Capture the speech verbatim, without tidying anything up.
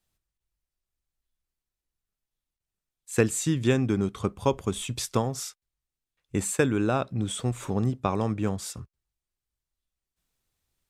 Celles-ci viennent de notre propre substance et celles-là nous sont fournies par l'ambiance.